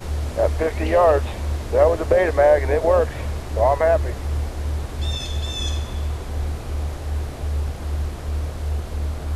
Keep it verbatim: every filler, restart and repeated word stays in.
At fifty yards. That was a Betamax and it works, so I'm happy.